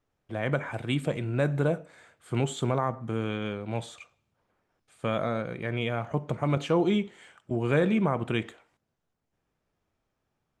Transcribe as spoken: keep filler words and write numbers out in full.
اللعيبه الحريفه النادره في نص ملعب آه، مصر. ف آه، يعني هحط محمد شوقي وغالي مع ابو تريكه.